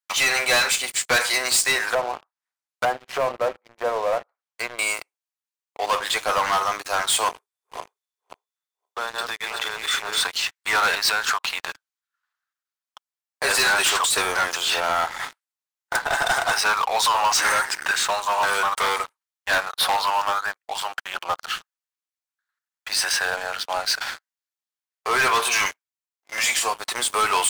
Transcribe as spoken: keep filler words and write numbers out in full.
Türkiye'nin gelmiş geçmiş belki en iyisi değildir ama bence şu anda güncel olarak en iyi olabilecek adamlardan bir tanesi o. Bence de geleceğini düşünürsek bir ara Ezel çok iyiydi. Ezel'i de çok, çok sevemiyoruz ya. Ezel o zaman severdik de son zamanlarda evet, yani son zamanlarda değil uzun bir yıllardır biz de sevemiyoruz maalesef. Öyle Batucuğum, müzik sohbetimiz böyle olsun.